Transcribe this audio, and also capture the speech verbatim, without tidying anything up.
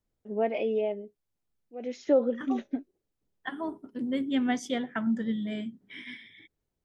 اخبار ايامك؟ اخبار الشغل؟ اهو اهو الدنيا ماشية الحمد لله.